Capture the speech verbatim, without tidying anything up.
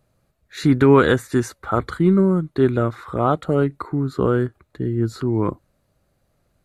Ŝi do estis patrino de la frataj kuzoj de Jesuo.